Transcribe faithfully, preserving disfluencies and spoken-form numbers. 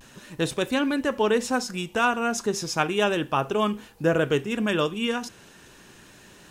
especialmente por esas guitarras que se salía del patrón de repetir melodías